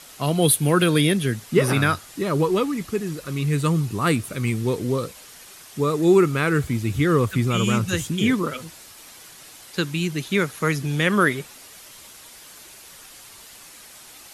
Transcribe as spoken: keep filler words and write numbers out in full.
almost mortally injured. Yeah. Is he not? Yeah. What what would he put his? I mean, his own life. I mean, what what what what would it matter if he's a hero if to he's not around to see hero. it? To be the hero for his memory.